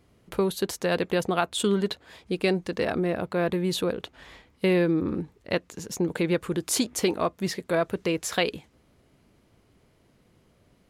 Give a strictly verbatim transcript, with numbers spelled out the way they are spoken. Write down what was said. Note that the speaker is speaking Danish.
post-its der. Det bliver sådan ret tydeligt igen, det der med at gøre det visuelt. Øhm, at sådan, okay, vi har puttet ti ting op, vi skal gøre på dag tre.